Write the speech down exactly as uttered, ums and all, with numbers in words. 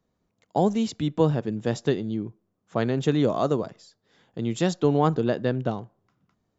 all these people have invested in you financially or otherwise and you just don't want to let them down